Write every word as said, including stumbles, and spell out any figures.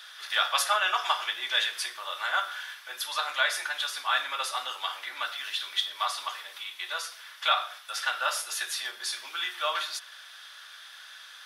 Ja, was kann man denn noch machen mit e gleich mc Quadrat? Naja, wenn zwei Sachen gleich sind, kann ich aus dem einen immer das andere machen. Gehen wir mal die Richtung. Ich nehme Masse, mache Energie. Geht das? Klar, das kann das. Das ist jetzt hier ein bisschen unbeliebt, glaube ich. Das